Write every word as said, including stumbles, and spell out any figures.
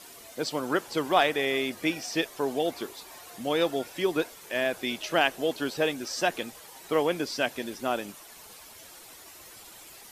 This one ripped to right, a base hit for Wolters. Moya will field it at the track. Wolters heading to second. Throw into second is not in